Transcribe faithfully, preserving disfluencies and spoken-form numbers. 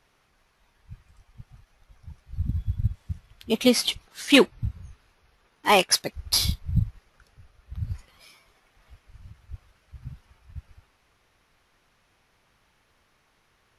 At least few, I expect.